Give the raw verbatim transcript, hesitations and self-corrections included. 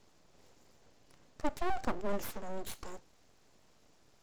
Потом побольше мечтать.